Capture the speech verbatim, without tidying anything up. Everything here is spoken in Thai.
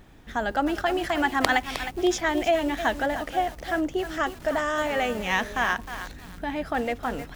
ค่ะแล้วก็ไม่ค่อยมีใครมาทำอะไรดิฉันเองอะค่ะก็เลยโอเคทำที่พักก็ได้อะไรอย่างเงี้ยค่ะเพื่อให้คนได้ผ่อน